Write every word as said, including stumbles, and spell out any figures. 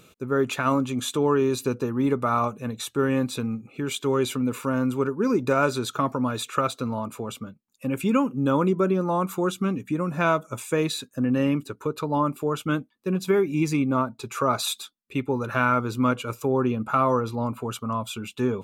the very challenging stories that they read about and experience and hear stories from their friends, what it really does is compromise trust in law enforcement. And if you don't know anybody in law enforcement, if you don't have a face and a name to put to law enforcement, then it's very easy not to trust people that have as much authority and power as law enforcement officers do.